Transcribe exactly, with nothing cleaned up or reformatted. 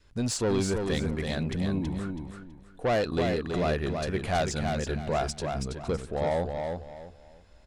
Then slowly the thing began to move. Quietly it glided to the chasm it had blasted in the cliff wall.